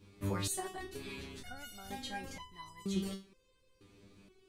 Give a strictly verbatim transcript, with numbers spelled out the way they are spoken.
four seven. Current monitoring technology.